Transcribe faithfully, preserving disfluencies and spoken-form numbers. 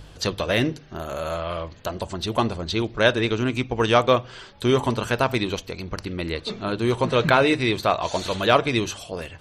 el seu talent, eh, tant ofensiu com defensiu, però ja t'he dit que és un equip per allò que tu dius contra el Getafe i dius, hòstia, quin partit més lleig, eh, tu dius contra el Cádiz i dius tal, o contra el Mallorca i dius, joder,